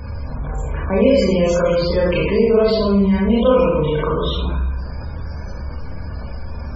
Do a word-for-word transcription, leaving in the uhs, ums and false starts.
А если я скажу Светке, ты бросила меня, мне тоже будет грустно.